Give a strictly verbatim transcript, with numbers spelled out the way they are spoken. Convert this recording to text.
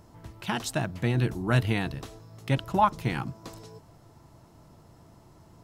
Catch that bandit red-handed. Get Clock Cam.